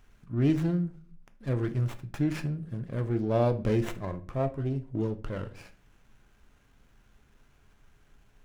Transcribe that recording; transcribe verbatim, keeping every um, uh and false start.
Reason, every institution, and every law based on property will perish.